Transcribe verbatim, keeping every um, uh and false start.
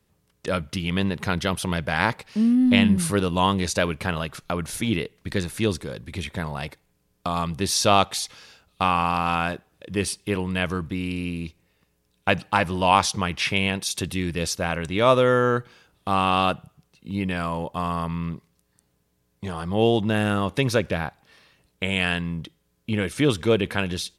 a demon that kind of jumps on my back. Mm. And for the longest, I would kind of like, I would feed it because it feels good, because you're kind of like, um, this sucks. Uh, this, it'll never be, I've, I've lost my chance to do this, that, or the other. Uh, you know, um, you know, I'm old now, things like that. And, you know, it feels good to kind of just